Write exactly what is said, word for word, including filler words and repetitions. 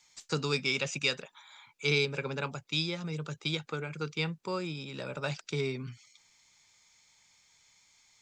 tuve que ir al psiquiatra. Eh, me recomendaron pastillas, me dieron pastillas por harto tiempo y la verdad es que